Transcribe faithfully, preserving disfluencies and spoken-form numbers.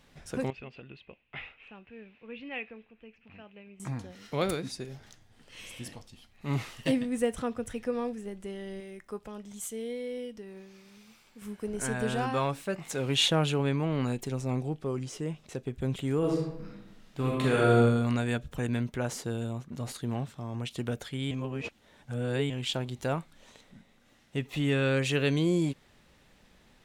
Ça a commencé en salle de sport. C'est un peu original comme contexte pour faire de la musique. Mmh. Ouais, ouais, c'est... C'était sportif. Mmh. Et vous vous êtes rencontrés comment ? Vous êtes des copains de lycée de... Vous connaissez euh, déjà ? Bah en fait, Richard, Jérôme et moi, on a été dans un groupe au lycée qui s'appelait Punk Leos. Donc euh, on avait à peu près les mêmes places euh, d'instruments. Enfin, moi j'étais batterie, Moruche, euh, et Richard guitare. Et puis euh, Jérémy,